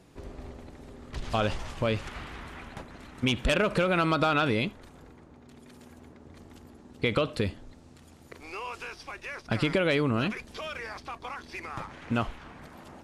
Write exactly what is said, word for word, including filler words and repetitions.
Vale, pues ahí. Mis perros creo que no han matado a nadie, ¿eh? Que coste. Aquí creo que hay uno, ¿eh? No.